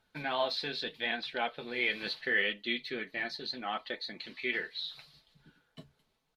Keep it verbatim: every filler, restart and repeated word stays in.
Analysis advanced rapidly in this period due to advances in optics and computers.